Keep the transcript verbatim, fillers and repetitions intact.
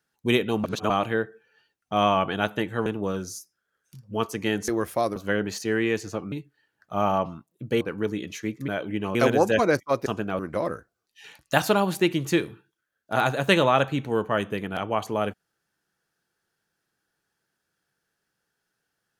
we didn't know much about her. Um, and I think her win was once again they were fathers was very mysterious and something um babe that really intrigued me. That, you know, at one point I thought that something that was her daughter. That's what I was thinking too. I, I think a lot of people were probably thinking that. I watched a lot of